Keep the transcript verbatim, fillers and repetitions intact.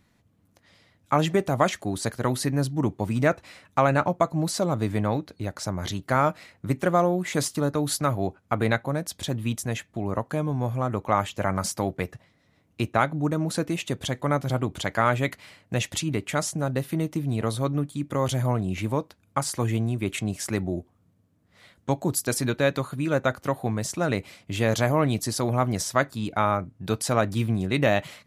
Alžběta Vašků, se kterou si dnes budu povídat, ale naopak musela vyvinout, jak sama říká, vytrvalou šestiletou snahu, aby nakonec před víc než půl rokem mohla do kláštera nastoupit. I tak bude muset ještě překonat řadu překážek, než přijde čas na definitivní rozhodnutí pro řeholní život a složení věčných slibů. Pokud jste si do této chvíle tak trochu mysleli, že řeholníci jsou hlavně svatí a docela divní lidé,